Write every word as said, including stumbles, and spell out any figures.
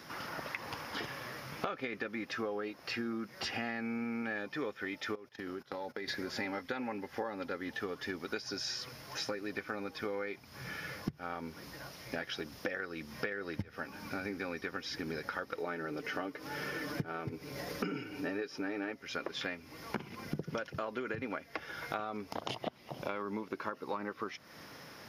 Okay, W two oh eight, two ten, uh, two oh three, two oh two, it's all basically the same. I've done one before on the W two oh two, but this is slightly different on the two oh eight. Um, actually, barely, barely different. I think the only difference is going to be the carpet liner in the trunk. Um, and it's ninety-nine percent the same. But I'll do it anyway. Um, I remove the carpet liner first.